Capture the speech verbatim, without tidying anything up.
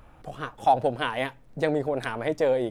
ของผมหายอ่ะยังมีคนหามาให้เจออีก